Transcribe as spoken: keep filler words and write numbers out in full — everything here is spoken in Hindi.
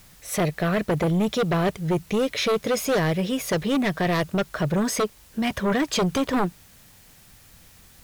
सरकार बदलने के बाद वित्तीय क्षेत्र से आ रही सभी नकारात्मक खबरों से मैं थोड़ा चिंतित हूँ।